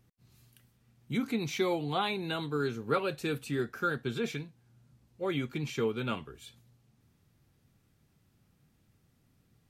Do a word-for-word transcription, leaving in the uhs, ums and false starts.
You can show line numbers relative to your current position, or you can show the numbers.